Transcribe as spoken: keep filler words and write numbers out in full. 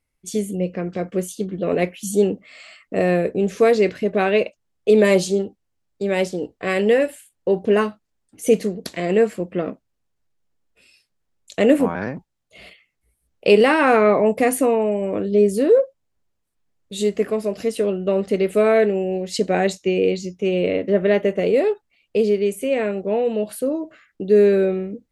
bêtises, mais comme pas possible dans la cuisine. Euh, une fois, j'ai préparé, imagine, imagine, un œuf au plat. C'est tout, un œuf au plat. Un œuf au plat. Ouais. Et là, euh, en cassant les œufs, j'étais concentrée sur, dans le téléphone ou je sais pas, j'étais, j'étais, j'avais la tête ailleurs et j'ai laissé un grand morceau de,